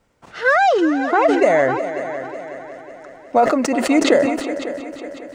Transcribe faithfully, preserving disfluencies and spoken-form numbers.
Hi! Hi there! Welcome to the future.